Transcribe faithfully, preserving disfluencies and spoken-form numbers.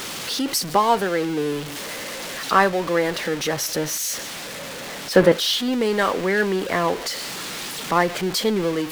keeps bothering me, I will grant her justice, so that she may not wear me out by continually